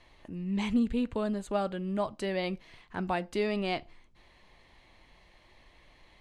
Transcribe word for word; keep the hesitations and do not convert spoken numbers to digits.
many people in this world are not doing, and by doing it,